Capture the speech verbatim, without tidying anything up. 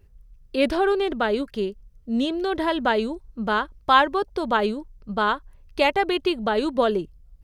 এ ধরনের বায়ুকে নিম্নঢাল বায়ু বা পার্বত্য বায়ু বা ক্যাটাবেটিক বায়ু বলে।